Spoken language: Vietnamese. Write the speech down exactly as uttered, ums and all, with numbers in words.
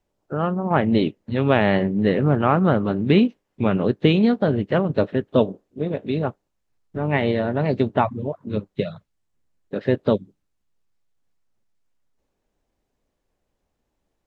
nó nó hoài niệm, nhưng mà để mà nói mà mình biết mà nổi tiếng nhất thì chắc là cà phê Tùng, biết bạn biết không? Nó ngay nó ngay trung tâm đúng không, gần chợ. Cà phê Tùng.